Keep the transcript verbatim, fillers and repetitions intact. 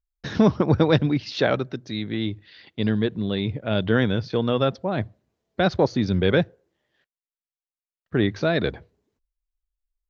When we shout at the T V intermittently uh, during this, you'll know that's why. Basketball season, baby. Pretty excited.